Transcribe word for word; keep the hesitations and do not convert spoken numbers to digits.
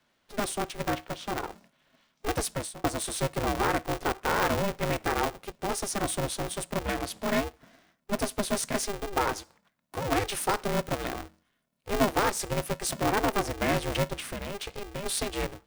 da sua atividade profissional. Muitas pessoas associam que inovar é contratar ou implementar algo que possa ser a solução dos seus problemas. Porém, muitas pessoas esquecem do básico. Qual é de fato o meu problema? Inovar significa explorar novas ideias de um jeito diferente e bem sucedido.